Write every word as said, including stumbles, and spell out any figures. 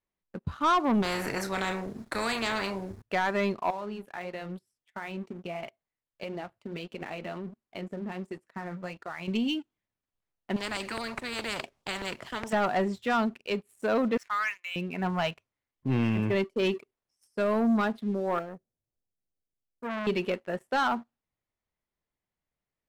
The problem is, is when I'm going out and gathering all these items, trying to get enough to make an item, and sometimes it's kind of like grindy, and then I go and create it, and it comes out as junk. It's so disheartening, and I'm like, mm. it's gonna take so much more for me to get the stuff,